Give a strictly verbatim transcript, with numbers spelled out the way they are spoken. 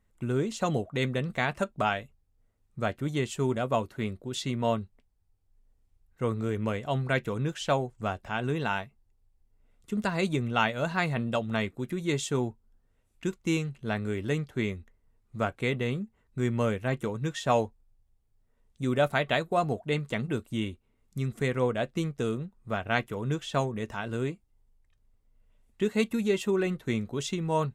lưới sau một đêm đánh cá thất bại, và Chúa Giêsu đã vào thuyền của Simon. Rồi người mời ông ra chỗ nước sâu và thả lưới lại. Chúng ta hãy dừng lại ở hai hành động này của Chúa Giêsu. Trước tiên là người lên thuyền, và kế đến người mời ra chỗ nước sâu. Dù đã phải trải qua một đêm chẳng được gì, nhưng Phêrô đã tin tưởng và ra chỗ nước sâu để thả lưới. Trước hết Chúa Giêsu lên thuyền của Simon